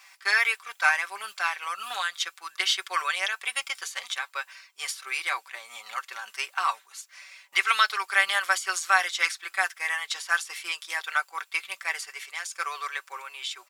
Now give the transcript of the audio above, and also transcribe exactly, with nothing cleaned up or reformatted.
că recrutarea voluntarilor nu a început, deși Polonia era pregătită să înceapă instruirea ucrainenilor de la întâi august. Diplomatul ucrainean Vasil Zvarici a explicat că era necesar să fie încheiat un acord tehnic care să definească rolurile Poloniei și